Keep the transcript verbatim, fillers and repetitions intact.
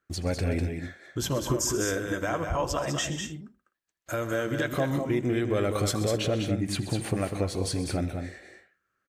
und so weiter reden. Müssen wir mal kurz äh, eine Werbepause einschieben. Äh, wenn wir wiederkommen, reden wir über Lacrosse in Deutschland, wie die Zukunft von Lacrosse aussehen kann.